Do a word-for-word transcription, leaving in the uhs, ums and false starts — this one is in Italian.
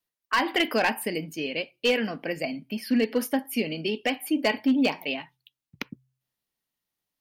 Altre corazze leggere erano presenti sulle postazioni dei pezzi d'artigliaria.